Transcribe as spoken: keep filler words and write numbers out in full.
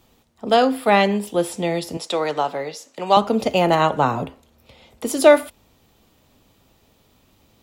Hello, friends, listeners, and story lovers, and welcome to Anna Out Loud. This is our